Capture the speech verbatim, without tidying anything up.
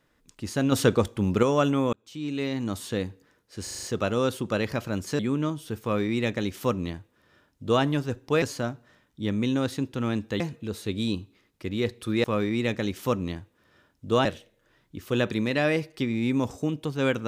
Quizás no se acostumbró al nuevo Chile, no sé. Se separó de su pareja francesa y uno se fue a vivir a California. Dos años después, y en mil novecientos noventa y tres lo seguí. Quería estudiar, fue a vivir a California. Dos años. Y fue la primera vez que vivimos juntos de verdad.